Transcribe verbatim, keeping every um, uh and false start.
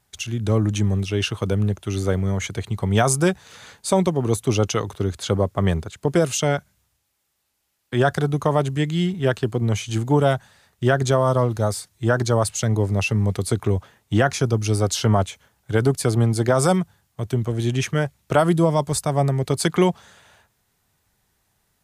czyli do ludzi mądrzejszych ode mnie, którzy zajmują się techniką jazdy. Są to po prostu rzeczy, o których trzeba pamiętać. Po pierwsze, jak redukować biegi, jak je podnosić w górę, jak działa roll gas, jak działa sprzęgło w naszym motocyklu, jak się dobrze zatrzymać, redukcja z międzygazem, o tym powiedzieliśmy, prawidłowa postawa na motocyklu.